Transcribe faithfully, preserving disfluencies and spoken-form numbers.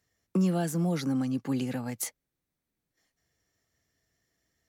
невозможно манипулировать.